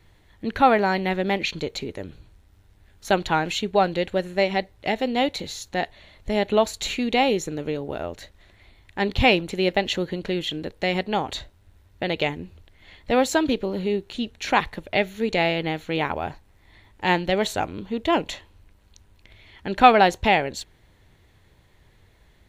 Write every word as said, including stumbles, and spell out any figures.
and Coraline never mentioned it to them. Sometimes she wondered whether they had ever noticed that they had lost two days in the real world, and came to the eventual conclusion that they had not. Then again, there are some people who keep track of every day and every hour, and there are some who don't. And Coraline's parents